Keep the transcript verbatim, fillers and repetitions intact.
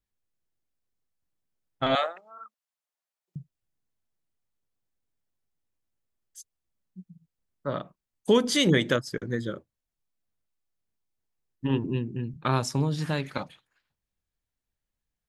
Ah,あ、高知にはいたんですよね、じゃあ。うんうんうん。ああ、その時代か。